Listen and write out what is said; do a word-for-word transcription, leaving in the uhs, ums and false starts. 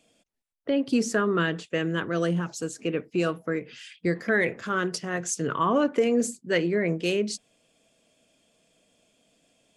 Thank you so much, Vim. That really helps us get a feel for your current context and all the things that you're engaged